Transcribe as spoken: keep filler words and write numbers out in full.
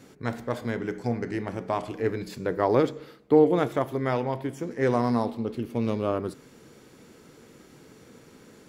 mətbəx mebeli kombi qiymətə daxil evin içində qalır. Dolğun ətraflı məlumat üçün elanın altında telefon nömrələrimiz